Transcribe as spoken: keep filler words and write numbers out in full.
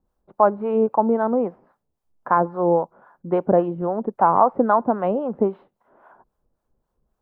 Pode ir combinando isso. Caso dê pra ir junto e tal. Se não também, vocês